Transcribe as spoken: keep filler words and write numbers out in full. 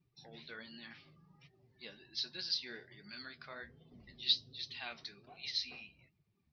holder in there. Yeah, so this is your your memory card. You just just have to. You see